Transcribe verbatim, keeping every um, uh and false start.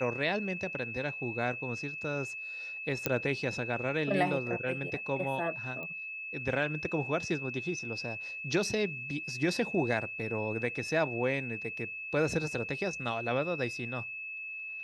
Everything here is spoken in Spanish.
pero realmente aprender a jugar como ciertas estrategias, agarrar el Con las hilo de realmente estrategias, cómo, ajá, exacto. de realmente cómo jugar, sí es muy difícil. O sea, yo sé, vi- yo sé jugar, pero de que sea bueno y de que pueda hacer estrategias, no, la verdad ahí sí no.